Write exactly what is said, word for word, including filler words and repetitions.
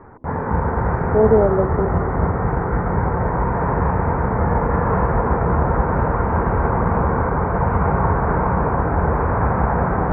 История лягушек.